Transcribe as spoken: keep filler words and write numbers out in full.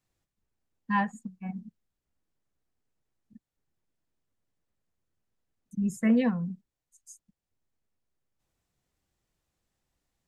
Así es. Sí, señor.